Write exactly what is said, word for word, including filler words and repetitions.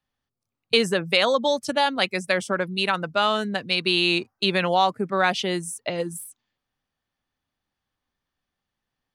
is available to them? Like, is there sort of meat on the bone that maybe even Wall Cooper Rush is, is